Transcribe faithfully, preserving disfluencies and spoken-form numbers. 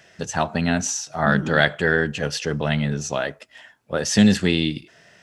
that's helping us. Our mm-hmm. director, Joe Stribling, is like, well, as soon as we